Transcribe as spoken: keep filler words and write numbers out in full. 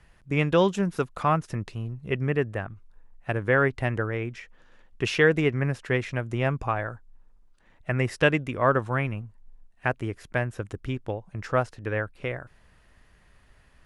The indulgence of Constantine admitted them, at a very tender age, to share the administration of the empire, and they studied the art of reigning at the expense of the people entrusted to their care.